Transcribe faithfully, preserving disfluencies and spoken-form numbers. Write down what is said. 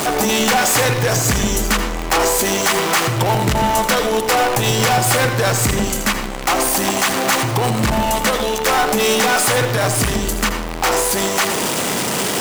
Y hacerte así, así, como te gusta a ti, hacerte así, así, como te gusta a ti, hacerte así, así.